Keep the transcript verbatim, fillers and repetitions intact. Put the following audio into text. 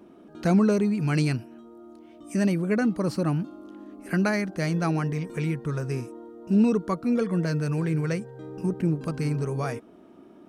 தமிழருவி மணியன். இதனை விகடன் பிரசுரம் இரண்டாயிரத்தி ஐந்தாம் ஆண்டில் வெளியிட்டுள்ளது. முன்னூறு பக்கங்கள் கொண்ட இந்த நூலின் விலை நூற்றி முப்பத்தி ஐந்து ரூபாய்.